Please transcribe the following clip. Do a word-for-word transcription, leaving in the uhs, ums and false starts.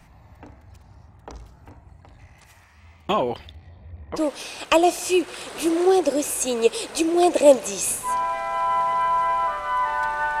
Oh. Oh. À l'affût du moindre signe, du moindre indice.